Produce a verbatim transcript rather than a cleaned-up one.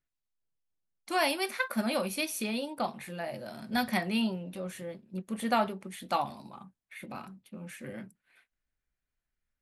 对，因为它可能有一些谐音梗之类的，那肯定就是你不知道就不知道了嘛，是吧？就是。